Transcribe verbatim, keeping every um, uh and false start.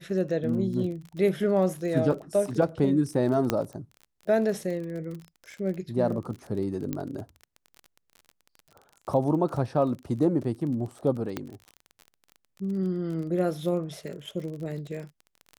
nefret ederim. Hı hı. İyi, reflüm azdı ya. O Sıcak kadar kötü sıcak ki. peynir sevmem zaten. Ben de sevmiyorum. Hoşuma gitmiyor. Diyarbakır çöreği dedim ben de. Kavurma kaşarlı pide mi peki, muska böreği mi? Hmm, biraz zor bir şey, soru bu bence.